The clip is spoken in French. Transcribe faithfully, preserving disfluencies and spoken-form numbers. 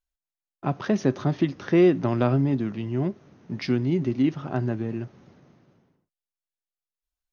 Après s'être infiltré dans l'armée de l'Union, Johnny délivre Annabelle.